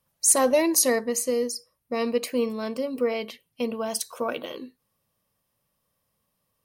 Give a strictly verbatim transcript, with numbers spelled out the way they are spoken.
Southern services run between London Bridge and West Croydon.